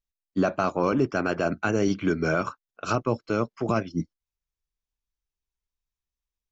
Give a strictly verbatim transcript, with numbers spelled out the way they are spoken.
La parole est à Madame Annaïg Le Meur, rapporteure pour avis.